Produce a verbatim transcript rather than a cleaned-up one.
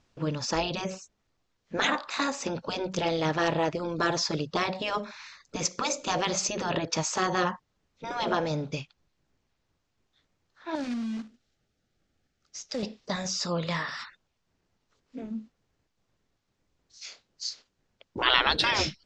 Buenos Aires, Marta se encuentra en la barra de un bar solitario después de haber sido rechazada nuevamente. Mm, estoy tan sola. Mm. A la noche